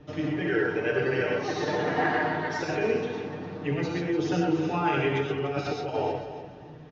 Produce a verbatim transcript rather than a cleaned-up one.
be bigger than everybody else. Second, you must be able to send them flying into the basketball.